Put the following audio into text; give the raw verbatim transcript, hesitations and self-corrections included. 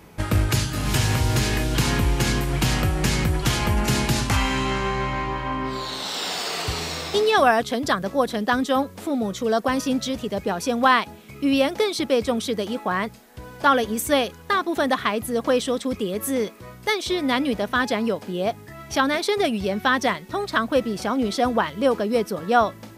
婴幼儿成长的过程当中，父母除了关心肢体的表现外，语言更是被重视的一环。到了一岁，大部分的孩子会说出叠字，但是男女的发展有别。小男生的语言发展通常会比小女生晚六个月左右，